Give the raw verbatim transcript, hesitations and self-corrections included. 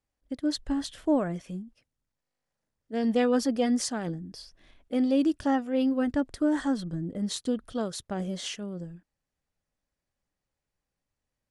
It was past four, I think. Then there was again silence, and Lady Clavering went up to her husband and stood close by his shoulder.